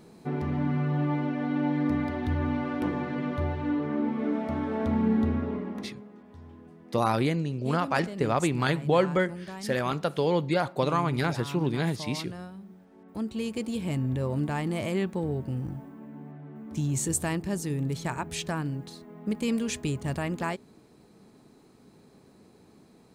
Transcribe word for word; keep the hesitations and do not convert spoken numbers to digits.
Todavía en ninguna parte, papi. Mike Wahlberg se levanta todos los días a las cuatro de la mañana a hacer su rutina de ejercicio. Und lege die Hände um deine Ellbogen. Dies ist ein persönlicher Abstand, mit dem du später dein Gleich